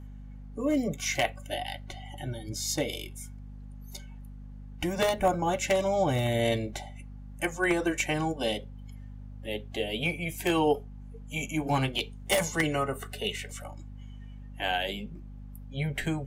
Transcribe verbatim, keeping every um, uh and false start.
Go ahead and check that, and then save. Do that on my channel and every other channel that that uh, you, you feel you, you want to get every notification from. Uh, YouTube